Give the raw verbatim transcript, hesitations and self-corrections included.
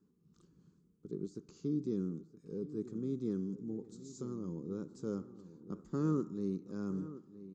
But it was the comedian, uh, the comedian Mort Sahlauer that uh, apparently um,